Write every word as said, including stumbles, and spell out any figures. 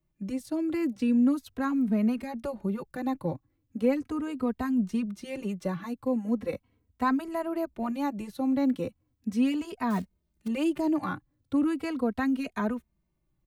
ᱫᱤᱥᱚᱢ ᱨᱮ ᱡᱤᱢᱱᱳᱥᱯᱟᱨᱢ ᱵᱷᱮᱱᱮᱜᱟᱨ ᱫᱚ ᱦᱳᱭᱳᱜ ᱠᱟᱱᱟ ᱠᱚ ᱜᱮᱞ ᱛᱩᱨᱩᱭ ᱜᱚᱴᱟᱝ ᱡᱤᱵᱽᱡᱤᱭᱟᱹᱞᱤ ᱡᱟᱦᱟᱸᱭ ᱠᱚ ᱢᱩᱫᱽᱨᱮ ᱛᱟᱢᱤᱞᱱᱟᱲᱩ ᱨᱮ ᱯᱚᱱᱭᱟ ᱫᱤᱥᱚᱢ ᱨᱮᱱ ᱜᱮ ᱡᱤᱭᱟᱹᱞᱤ ᱟᱨ ᱞᱟᱹᱭ ᱜᱟᱱᱚᱜᱼᱟ ᱛᱩᱨᱩᱭᱜᱮᱞ ᱜᱚᱴᱟᱝ ᱜᱮ ᱟᱹᱨᱩ